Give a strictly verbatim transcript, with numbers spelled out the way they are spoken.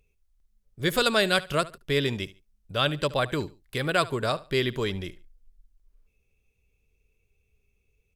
విఫలమైన ట్రక్ పేలింది, దానితో పాటు కెమెరా కూడా పేలిపోయింది.